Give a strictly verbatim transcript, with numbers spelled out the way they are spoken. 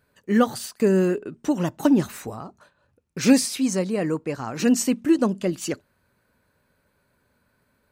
lorsque, pour la première fois, je suis allée à l'opéra. Je ne sais plus dans quel cirque.